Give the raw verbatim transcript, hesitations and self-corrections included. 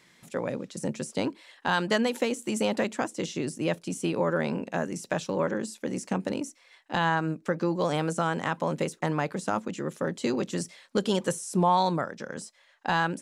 Way, which is interesting. Um, then they face these antitrust issues, the F T C ordering uh, these special orders for these companies, um, for Google, Amazon, Apple, and Facebook, and Microsoft, which you referred to, which is looking at the small mergers. Um,